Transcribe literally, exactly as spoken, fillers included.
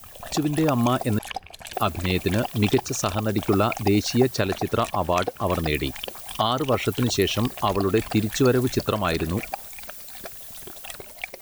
അച്ചുവിൻ്റെ അമ്മ എന്ന അഭിനയത്തിന് മികച്ച സഹനടിക്കുള്ള ദേശീയ ചലച്ചിത്ര അവാർഡ് അവർ നേടി. ആറ് വർഷത്തിനു ശേഷം അവളുടെ തിരിച്ചുവരവ് ചിത്രമായിരുന്നു